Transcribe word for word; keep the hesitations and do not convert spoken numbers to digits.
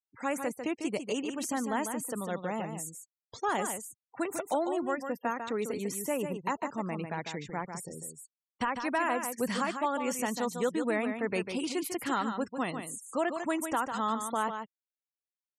priced at fifty to eighty percent less than similar brands. Plus, Quince only works with factories that use safe and ethical manufacturing practices. Pack your bags with high-quality essentials you'll be wearing for vacations to come with Quince. Go to quince dot com slash